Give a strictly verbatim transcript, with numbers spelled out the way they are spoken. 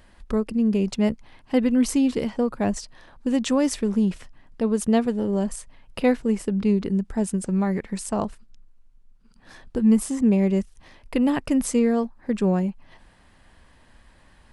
broken engagement had been received at Hillcrest with a joyous relief that was nevertheless carefully subdued in the presence of Margaret herself. But Missus Meredith could not conceal her joy.